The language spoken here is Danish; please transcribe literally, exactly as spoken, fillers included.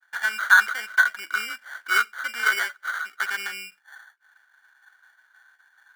Han samtaler ikke inde. Det er ikke fordi, at jeg... Altså, man...